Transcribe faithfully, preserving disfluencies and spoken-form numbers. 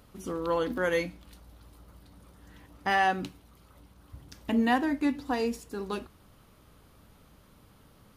It's really pretty. Um, another good place to look